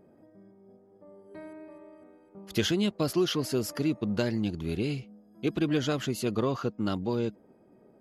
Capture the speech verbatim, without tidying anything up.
В тишине послышался скрип дальних дверей и приближавшийся грохот набоек